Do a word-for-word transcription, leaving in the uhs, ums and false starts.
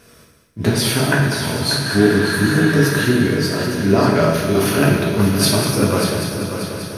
Das Vereinshaus wurde während des Krieges als Lager für Fremd- und Zwangsarbeiter